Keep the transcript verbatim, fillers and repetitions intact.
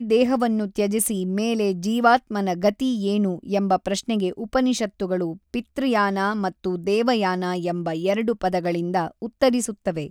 ದೇಹವನ್ನು ತ್ಯಜಿಸಿ ಮೇಲೆ ಜೀವಾತ್ಮನ ಗತಿ ಏನು ಎಂಬ ಪ್ರಶ್ನೆಗೆ ಉಪನಿಷತ್ತುಗಳು ಪಿತೃಯಾನ ಮತ್ತು ದೇವಯಾನ ಎಂಬ ಎರಡು ಪದಗಳಿಂದ ಉತ್ತರಿಸುತ್ತವೆ.